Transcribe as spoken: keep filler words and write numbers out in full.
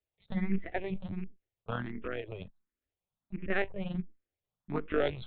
experience everything. Learning greatly. Exactly. What drugs